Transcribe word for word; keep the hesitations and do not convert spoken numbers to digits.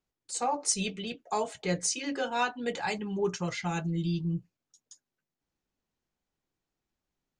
Zorzi blieb auf der Zielgeraden mit einem Motorschaden liegen.